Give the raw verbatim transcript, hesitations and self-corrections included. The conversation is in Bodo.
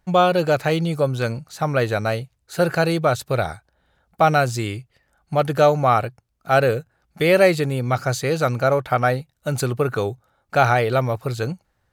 खांबा रोगाथाइ निगमजों सामलायजानाय सोरखारि बासफोरा पाणाजी-मडगांव मार्ग आरो बे रायजोनि माखासे जानगाराव थानाय ओनसोलफोरखौ गाहाय लामाफोरजों